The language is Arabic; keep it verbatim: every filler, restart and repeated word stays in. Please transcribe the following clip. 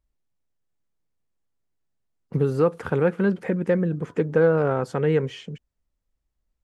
بالظبط، خلي بالك في ناس بتحب تعمل البفتيك ده صينيه، مش مش